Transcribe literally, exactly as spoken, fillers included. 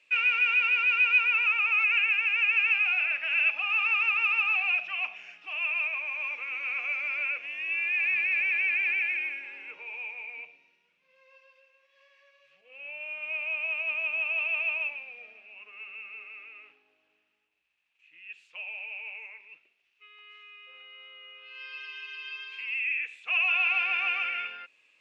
Chi son?